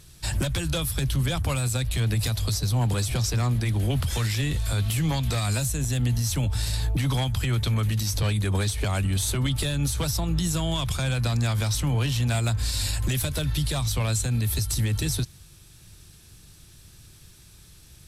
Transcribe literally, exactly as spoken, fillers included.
L'appel d'offres est ouvert pour la Z A C des quatre saisons à Bressuire. C'est l'un des gros projets du mandat. La seizième édition du Grand Prix automobile historique de Bressuire a lieu ce week-end, soixante-dix ans après la dernière version originale. Les Fatales Picards sur la scène des festivités se